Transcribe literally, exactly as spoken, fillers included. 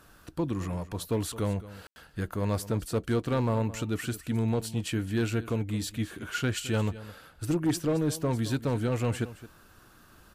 Podróżą apostolską. Jako następca Piotra ma on przede wszystkim umocnić się w wierze kongijskich chrześcijan. Z drugiej strony z tą wizytą wiążą się